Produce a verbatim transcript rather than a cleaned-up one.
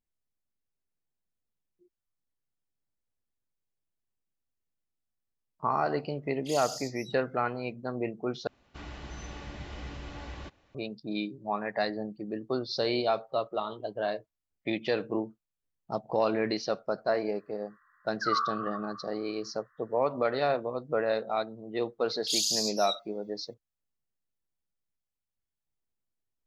हाँ, लेकिन फिर भी आपकी फ्यूचर प्लानिंग एकदम बिल्कुल सही की, मोनेटाइजेशन की बिल्कुल सही आपका प्लान लग रहा है। Future proof. आपको ऑलरेडी सब पता ही है कि कंसिस्टेंट रहना चाहिए, ये सब तो बहुत बढ़िया है, बहुत बढ़िया है। आज मुझे ऊपर से सीखने मिला आपकी वजह से।